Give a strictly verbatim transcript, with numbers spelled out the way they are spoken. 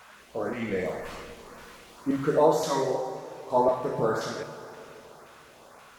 or an email. You could also call up the person